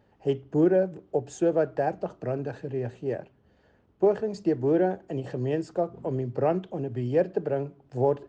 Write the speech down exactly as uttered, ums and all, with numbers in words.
het boere op sowat dertig brande gereageer. Pogings deur boere in die gemeenskap om die brand onder beheer te bring word